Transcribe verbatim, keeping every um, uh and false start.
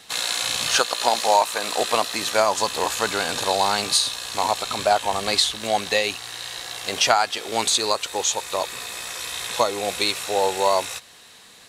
shut the pump off and open up these valves, let the refrigerant into the lines. And I'll have to come back on a nice warm day and charge it once the electrical's hooked up. Probably won't be for uh,